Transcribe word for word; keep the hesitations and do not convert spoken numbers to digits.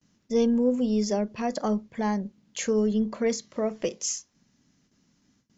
These moves are part of a plan to increase profits.